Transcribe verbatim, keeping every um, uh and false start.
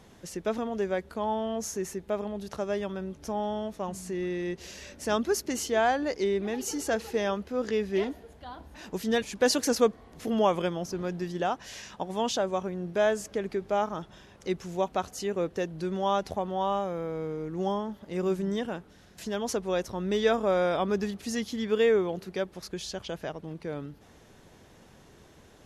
C'est pas vraiment des vacances et c'est pas vraiment du travail en même temps. Enfin, c'est, c'est un peu spécial et même si ça fait un peu rêver, au final, je suis pas sûre que ça soit pour moi vraiment ce mode de vie-là. En revanche, avoir une base quelque part et pouvoir partir euh, peut-être deux mois, trois mois euh, loin et revenir, finalement, ça pourrait être un meilleur, euh, un mode de vie plus équilibré, euh, en tout cas pour ce que je cherche à faire. Donc, euh